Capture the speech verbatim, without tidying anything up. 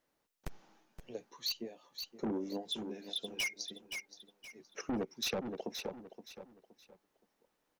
La poussière que le vent soulève sur la chaussée, et plus la poussière monte au froid,